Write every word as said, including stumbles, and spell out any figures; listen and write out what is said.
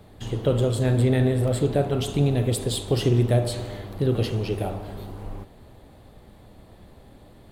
Que tots els nens i nenes de la ciutat doncs, tinguin aquestes possibilitats d'educació musical.